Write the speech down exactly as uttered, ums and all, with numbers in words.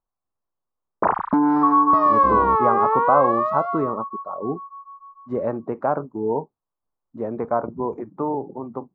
Gitu. Yang aku tahu, satu yang aku tahu, J N T Cargo, J N T Cargo itu untuk